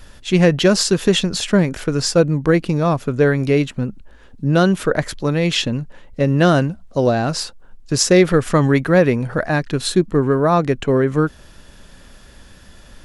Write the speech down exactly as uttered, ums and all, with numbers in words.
She had just sufficient strength for the sudden breaking off of their engagement, none for explanation, and none, alas, to save her from regretting her act of supererogatory virtue.